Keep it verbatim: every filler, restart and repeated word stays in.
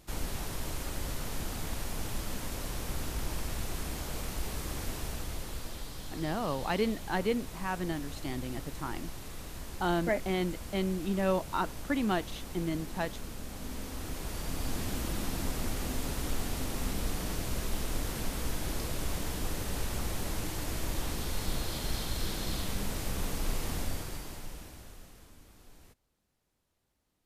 No, I didn't. I didn't have an understanding at the time, um, right. and and you know, I pretty much am in touch.